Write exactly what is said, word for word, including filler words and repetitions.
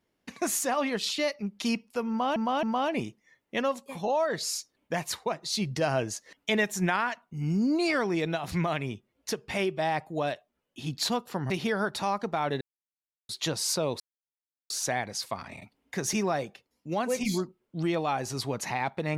Sell your shit and keep the mon- money. And of course, that's what she does. And it's not nearly enough money to pay back what he took from her. To hear her talk about it was just so satisfying. Because he like, once Which- he re- realizes what's happening,